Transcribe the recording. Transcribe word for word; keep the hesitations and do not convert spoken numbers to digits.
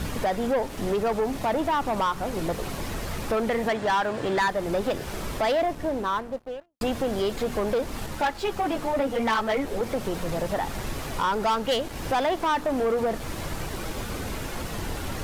கதியோ மிகவும் பரிதாபமாக உள்ளது. தொண்டர்கள் யாரும் இல்லாத நிலையில் பெயருக்கு நான்கு பேர் ஜீப்பில் ஏற்றிக்கொண்டு கட்சி கொடி கூட இல்லாமல் ஓட்டு கேட்டு வருகிறார். ஆங்காங்கே தலை காட்டும் ஒருவர்